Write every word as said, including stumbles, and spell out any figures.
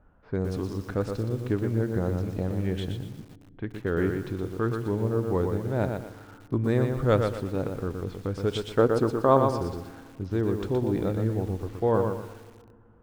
since it was the custom of giving their guns and ammunition to carry to the first woman or boy they met, whom they impressed for that purpose by such threats or promises as they were totally unable to perform.